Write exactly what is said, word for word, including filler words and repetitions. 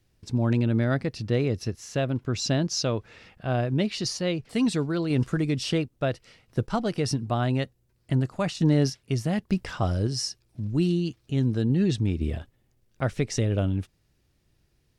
It's Morning in America. Today it's at seven percent. So uh, it makes you say things are really in pretty good shape, but the public isn't buying it. And the question is, is that because we in the news media are fixated on